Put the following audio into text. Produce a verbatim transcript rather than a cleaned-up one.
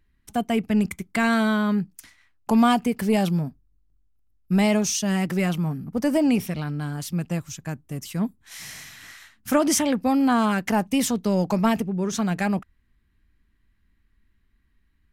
αυτά τα υπενικτικά κομμάτι εκβιασμού. Μέρος εκβιασμών. Οπότε δεν ήθελα να συμμετέχω σε κάτι τέτοιο. Φρόντισα λοιπόν να κρατήσω το κομμάτι που μπορούσα να κάνω